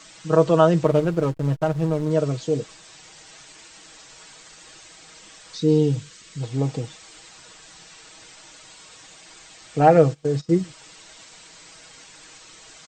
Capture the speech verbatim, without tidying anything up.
No he roto nada importante, pero que me están haciendo mierda el suelo. Sí, los bloques. Claro, pues sí.